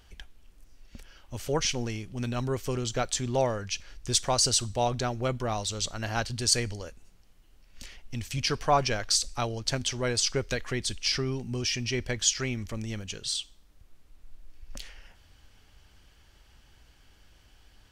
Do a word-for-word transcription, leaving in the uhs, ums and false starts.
Unfortunately, when the number of photos got too large, this process would bog down web browsers and I had to disable it. In future projects, I will attempt to write a script that creates a true motion JPEG stream from the images.